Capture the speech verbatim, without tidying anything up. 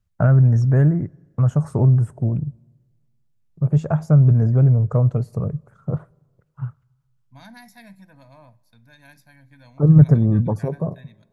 انا بالنسبه لي انا شخص اولد سكول. مفيش احسن بالنسبه لي من كاونتر سترايك. ما انا عايز حاجه كده بقى، اه صدقني عايز حاجه كده، وممكن قمه العب يعني العاب البساطه. تاني بقى.